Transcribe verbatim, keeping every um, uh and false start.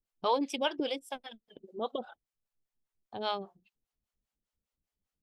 هو انت برضو لسه المطبخ؟ اه.